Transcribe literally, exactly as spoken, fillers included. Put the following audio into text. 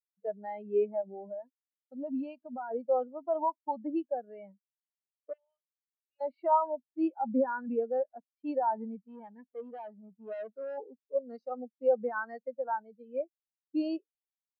करना है, ये है वो है, मतलब ये एक बाहरी तौर पर, पर वो खुद ही कर रहे हैं। तो नशा मुक्ति अभियान भी, अगर अच्छी राजनीति है ना, सही राजनीति है, तो उसको नशा मुक्ति अभियान ऐसे चलाने चाहिए कि